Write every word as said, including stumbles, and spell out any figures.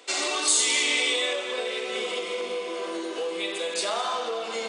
不弃也为你，我愿在角落里。